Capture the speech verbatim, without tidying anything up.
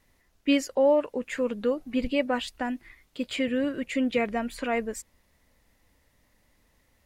Биз оор учурду бирге баштан кечирүү үчүн жардам сурайбыз.